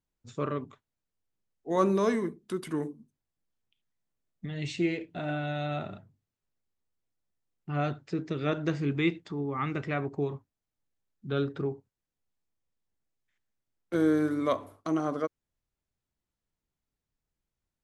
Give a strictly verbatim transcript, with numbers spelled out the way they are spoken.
اتفرج. one lie و two true. ماشي. آه هتتغدى في البيت وعندك لعب كورة، ده الترو. أه لا، انا هتغدى